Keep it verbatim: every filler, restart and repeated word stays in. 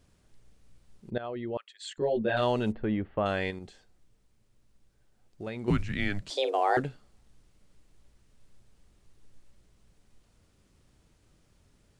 Now you want to scroll down until you find Language and Keyboard.